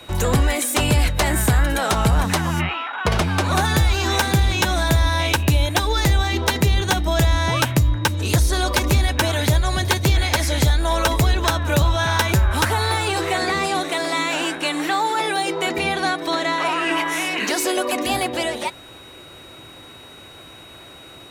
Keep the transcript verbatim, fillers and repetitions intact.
Tú me sigues pensando. Ojalá y ojalá y ojalá y que no vuelva y te pierda por ahí. Y yo sé lo que tienes, pero ya no me entretiene, eso ya no lo vuelvo a probar. Ojalá y ojalá y ojalá y que no vuelva y te pierda por ahí. Yo sé lo que tienes, pero ya...